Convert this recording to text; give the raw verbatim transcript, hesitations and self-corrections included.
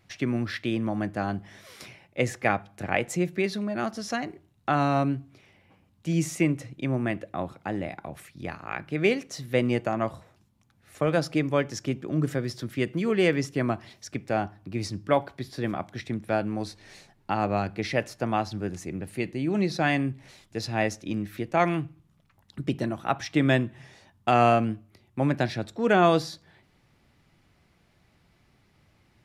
Abstimmung stehen momentan. Es gab drei C F Bs, um genau zu sein. Ähm, die sind im Moment auch alle auf Ja gewählt. Wenn ihr da noch Vollgas geben wollt, es geht ungefähr bis zum vierten Juli. Ihr wisst ja mal, es gibt da einen gewissen Block, bis zu dem abgestimmt werden muss. Aber geschätztermaßen wird es eben der vierte Juni sein. Das heißt, in vier Tagen bitte noch abstimmen. Ähm, momentan schaut es gut aus.